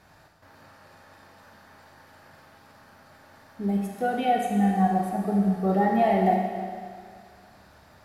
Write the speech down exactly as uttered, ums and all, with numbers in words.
La historia es una narración contemporánea de la